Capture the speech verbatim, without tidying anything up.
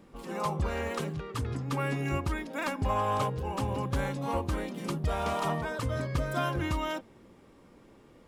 your way. When you bring them up, oh, they go bring you down. Tell me when